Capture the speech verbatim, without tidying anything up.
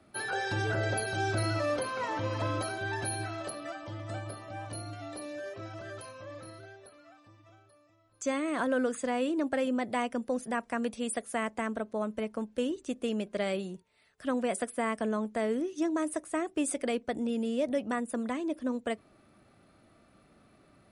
ចាអស់លោកលោកស្រីនិងប្រិយមិត្តដែលកំពុងស្ដាប់កម្មវិធីសិក្សាតាមប្រព័ន្ធព្រះគម្ពីរជាទីមេត្រីក្នុងវគ្គសិក្សាកន្លងទៅយើងបានសិក្សាពីសេចក្តីពិតនានាដោយបានសម្ដែងនៅក្នុងព្រះ